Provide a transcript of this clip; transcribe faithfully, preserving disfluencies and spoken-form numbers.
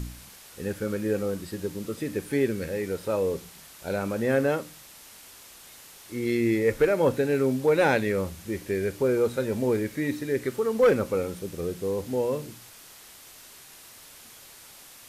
en F M Líder noventa y siete punto siete, firmes ahí los sábados a la mañana. Y esperamos tener un buen año, ¿viste? Después de dos años muy difíciles, que fueron buenos para nosotros de todos modos.